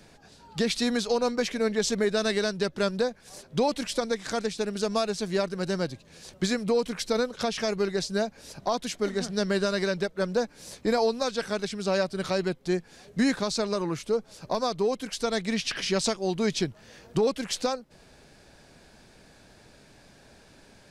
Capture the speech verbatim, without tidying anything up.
Geçtiğimiz on on beş gün öncesi meydana gelen depremde Doğu Türkistan'daki kardeşlerimize maalesef yardım edemedik. Bizim Doğu Türkistan'ın Kaşgar bölgesinde, Atuş bölgesinde meydana gelen depremde yine onlarca kardeşimiz hayatını kaybetti. Büyük hasarlar oluştu. Ama Doğu Türkistan'a giriş çıkış yasak olduğu için Doğu Türkistan